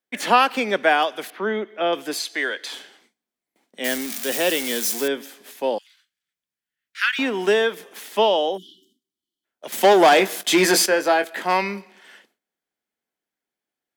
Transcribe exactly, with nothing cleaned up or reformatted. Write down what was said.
We're talking about the fruit of the Spirit, and the heading is Live Full. How do you live full, a full life? Jesus says, I've come